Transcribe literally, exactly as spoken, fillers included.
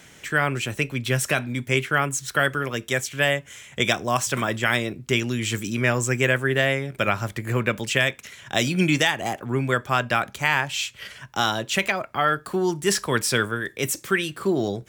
Patreon, which I think we just got a new Patreon subscriber like yesterday. It got lost in my giant deluge of emails I get every day, but I'll have to go double check. Uh, you can do that at roomwarepod dot cash. Uh, check out our cool Discord server. It's pretty cool.